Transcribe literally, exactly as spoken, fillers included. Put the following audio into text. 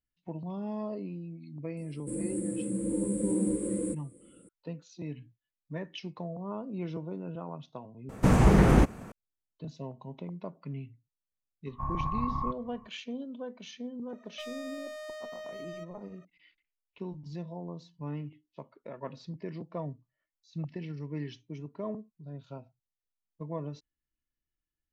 por lá e bem as ovelhas e tudo. Não, tem que ser, metes o cão lá e as ovelhas já lá estão. E, atenção, o cão tem que estar pequenino. E depois disso ele vai crescendo, vai crescendo, vai crescendo e vai, aquilo desenrola-se bem. Só que agora se meteres o cão, se meteres as ovelhas depois do cão, dá errado. Agora,